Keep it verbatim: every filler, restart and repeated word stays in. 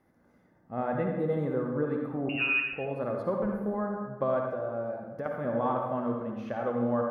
I uh, didn't get any of the really cool pulls that I was hoping for, but uh, definitely a lot of fun opening Shadowmoor.